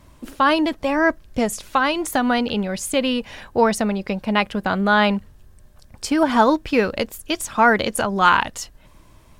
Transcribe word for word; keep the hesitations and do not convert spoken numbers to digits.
Find a therapist. Find someone in your city or someone you can connect with online to help you. It's it's hard. It's a lot.